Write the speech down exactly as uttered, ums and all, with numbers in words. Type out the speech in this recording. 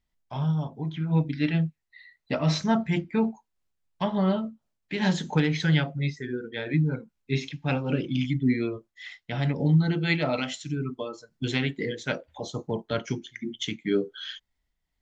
Aa, o gibi hobilerim ya aslında pek yok ama birazcık koleksiyon yapmayı seviyorum yani bilmiyorum. Eski paralara ilgi duyuyorum. Yani onları böyle araştırıyorum bazen. Özellikle mesela pasaportlar çok ilgimi çekiyor.